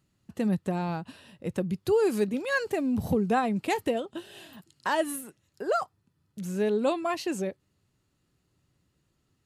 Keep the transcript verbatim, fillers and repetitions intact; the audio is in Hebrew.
אתם את, ה, את הביטוי ודמיינתם חולדה עם קטר, אז לא, זה לא מה שזה.